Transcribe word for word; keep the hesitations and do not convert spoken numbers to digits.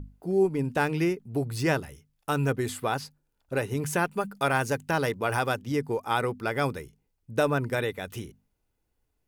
कुओमिन्ताङले वुक्जियालाई अन्धविश्वास र हिंसात्मक अराजकतालाई बढावा दिएको आरोप लगाउँदै दमन गरेका थिए।